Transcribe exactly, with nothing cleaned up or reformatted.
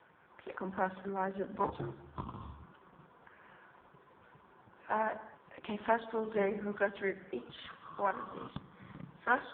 Click on personalize at the bottom. Uh, okay, first we'll do, we'll go through each one of these. First